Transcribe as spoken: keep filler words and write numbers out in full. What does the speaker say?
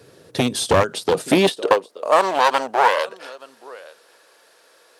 starts the Feast of Unleavened Bread.